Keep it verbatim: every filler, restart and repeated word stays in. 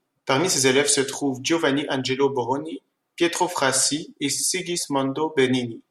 Parmi ses élèves se trouvent Giovanni Angelo Borroni, Pietro Frassi et Sigismondo Benini.